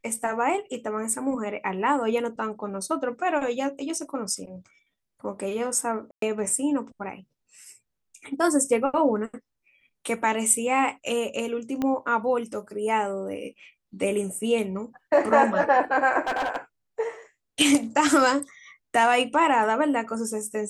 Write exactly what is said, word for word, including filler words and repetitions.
estaba él y estaban esas mujeres al lado. Ellas no estaban con nosotros, pero ella, ellos se conocían, como que ellos son eh, vecinos por ahí. Entonces llegó una que parecía eh, el último aborto criado de, del infierno, broma, que estaba, estaba ahí parada, ¿verdad? Con sus, extens